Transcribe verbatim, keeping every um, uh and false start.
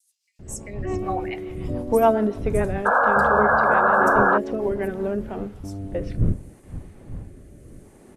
in this moment. We're all in this together. It's time to work together. And I think that's what we're going to learn from this.